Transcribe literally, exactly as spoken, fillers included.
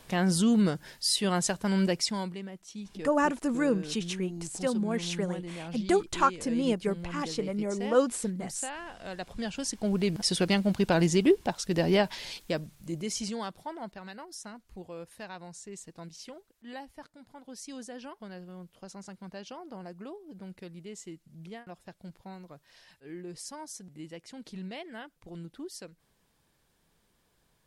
qu'un zoom sur un certain nombre d'actions emblématiques. Go out of the room, she shrieked, still more shrilly, and don't talk to me of your passion and your loathsomeness. Ça, euh, la première chose, c'est qu'on voulait que ce soit bien compris par les élus, parce que derrière, il y a des décisions à prendre en permanence hein, pour euh, faire avancer cette ambition. La faire comprendre aussi aux agents. On a trois cent cinquante agents dans l'agglo, donc euh, l'idée, c'est bien leur faire comprendre le sens des actions qu'ils mènent hein, pour nous tous.